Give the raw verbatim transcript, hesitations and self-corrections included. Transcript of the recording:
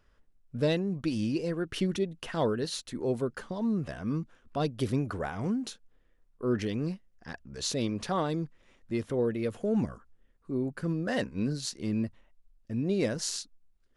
then be a reputed cowardice to overcome them by giving ground, urging, at the same time, the authority of Homer, who commends in Aeneas